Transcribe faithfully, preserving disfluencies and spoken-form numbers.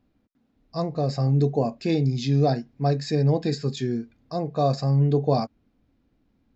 アンカーサウンドコア ケーにじゅうアイ マイク性能テスト中。アンカーサウンドコア